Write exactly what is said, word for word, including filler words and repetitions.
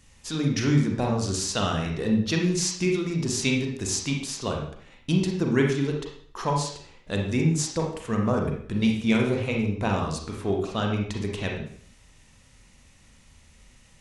Silly drew the boughs aside, and Jimmy steadily descended the steep slope, entered the rivulet, crossed, and then stopped for a moment beneath the overhanging boughs before climbing to the cabin.